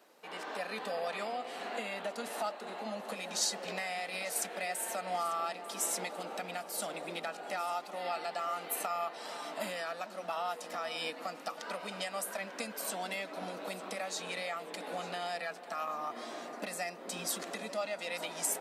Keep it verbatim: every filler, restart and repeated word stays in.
del territorio, eh, dato il fatto che comunque le discipline aeree si prestano a ricchissime contaminazioni, quindi dal teatro alla danza, eh, all'acrobatica e quant'altro, quindi è nostra intenzione comunque interagire anche con realtà presenti sul territorio e avere degli